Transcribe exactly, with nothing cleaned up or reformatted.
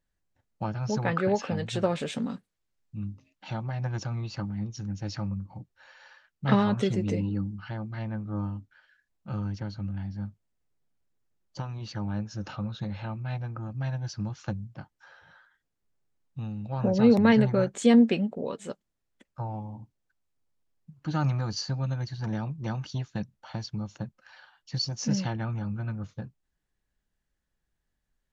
哇，当我时我可感觉我可能知馋了。道是什么嗯，还有卖那个章鱼小丸子的，在校门口，卖啊。糖水对对对，的也有，还有卖那个，呃，叫什么来着？章鱼小丸子、糖水，还有卖那个卖那个什么粉的，嗯，忘了我们有叫什么，卖那个就那个煎饼果子。哦，不知道你有没有吃过那个，就是凉凉皮粉还是什么粉，就是吃起嗯，来凉凉的那个粉。